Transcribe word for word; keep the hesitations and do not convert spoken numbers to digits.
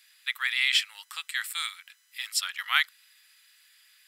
Thick radiation will cook your food inside your microwave.